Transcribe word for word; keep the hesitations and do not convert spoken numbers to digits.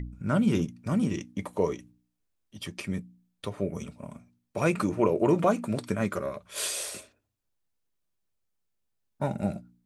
何で、何で行くか一応決めた方がいいのかな。バイク、ほら、俺バイク持ってないから。うんうん。